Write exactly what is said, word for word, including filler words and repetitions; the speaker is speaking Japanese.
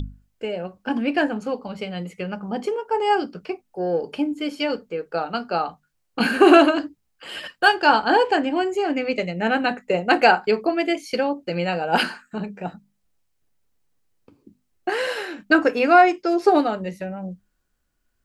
で、あの、みかんさんもそうかもしれないんですけど、なんか街中で会うと結構牽制し合うっていうか、なんかなんか、あなた日本人よねみたいにはならなくて、なんか横目でしろって見ながら、なんか、なんか意外とそうなんですよ。なん